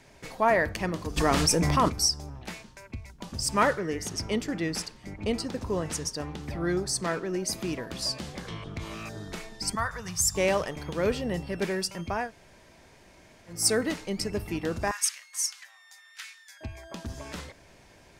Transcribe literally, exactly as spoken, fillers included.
require chemical drums and pumps. Smart Release is introduced into the cooling system through Smart Release feeders. Smart Release scale and corrosion inhibitors and bio inserted into the feeder baskets.